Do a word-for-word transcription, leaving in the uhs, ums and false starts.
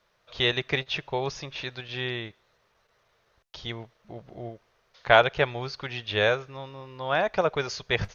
que ele criticou o sentido de que o, o, o cara que é músico de jazz não, não, não é aquela coisa super